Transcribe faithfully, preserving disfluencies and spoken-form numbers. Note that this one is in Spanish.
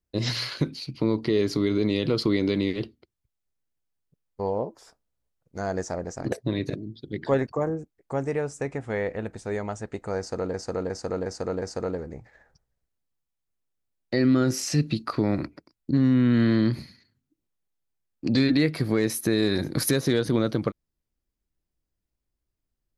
Supongo que subir de nivel o subiendo de nivel. Uf. Nada, le sabe, le sabe. A mí también se me ¿Cuál, encanta. cuál, cuál diría usted que fue el episodio más épico de Solo Le, Solo Le, Solo Le, Solo Le, Solo Leveling? El más épico. mm, yo diría que fue este. ¿Usted ya se vio la segunda temporada?